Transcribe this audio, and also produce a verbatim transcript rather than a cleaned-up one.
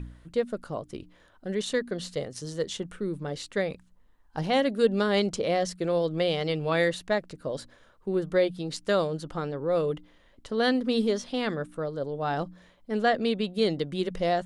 difficulty under circumstances that should prove my strength. I had a good mind to ask an old man in wire spectacles, who was breaking stones upon the road, to lend me his hammer for a little while, and let me begin to beat a path